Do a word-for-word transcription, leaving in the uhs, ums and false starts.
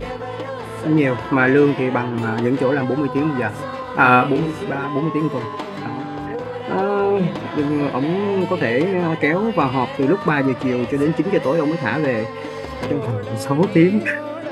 nhiều, mà lương thì bằng những chỗ làm bốn mươi tiếng một giờ, à bốn mươi ba bốn mươi tiếng một tuần. À, ông có thể kéo vào họp từ lúc ba giờ chiều cho đến chín giờ tối ông mới thả về trong sáu tiếng.